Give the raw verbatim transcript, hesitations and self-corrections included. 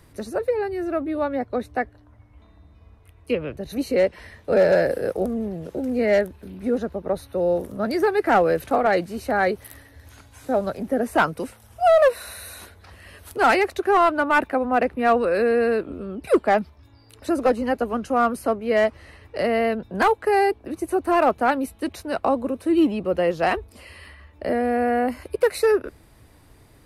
Też za wiele nie zrobiłam, jakoś tak, nie wiem, te drzwi się u, u mnie w biurze po prostu no, nie zamykały. Wczoraj, dzisiaj pełno interesantów. Ale... No, a jak czekałam na Marka, bo Marek miał yy, piłkę przez godzinę, to włączyłam sobie yy, naukę, wiecie co, tarota, Mistyczny Ogród Lili bodajże. Yy, I tak się